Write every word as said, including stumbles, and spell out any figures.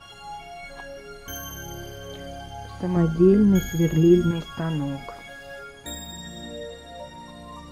Самодельный сверлильный станок.